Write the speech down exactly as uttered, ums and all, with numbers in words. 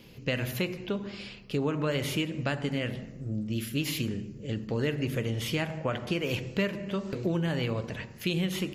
perfecto que, vuelvo a decir, va a tener difícil el poder diferenciar cualquier experto una de otra. Fíjense